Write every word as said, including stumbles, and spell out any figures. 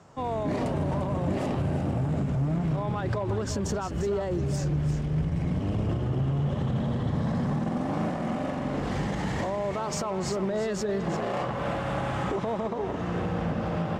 Oh, oh my God, listen to that V eight. Oh, that sounds amazing. Whoa.